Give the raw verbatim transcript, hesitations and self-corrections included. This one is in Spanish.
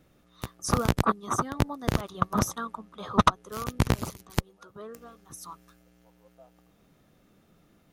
Su acuñación monetaria muestra un complejo patrón de asentamiento belga en la zona.